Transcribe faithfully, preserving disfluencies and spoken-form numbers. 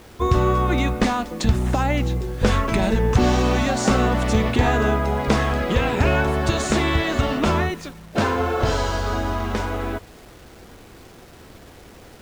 Ooh, you got to fight, gotta pull yourself together. You have to see the light.